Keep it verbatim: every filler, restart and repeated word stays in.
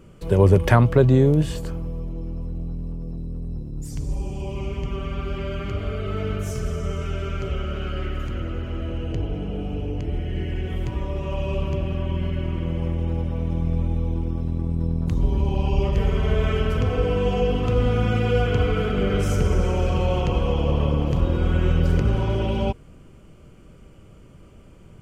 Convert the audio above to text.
There was a template used.